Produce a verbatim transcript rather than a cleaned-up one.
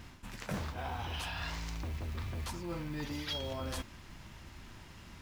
Ah, this is what medieval on it.